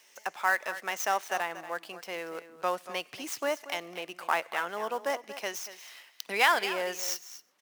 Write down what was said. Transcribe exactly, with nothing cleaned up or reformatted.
a part of myself that I'm working to both make peace with and maybe quiet down a little bit, because the reality is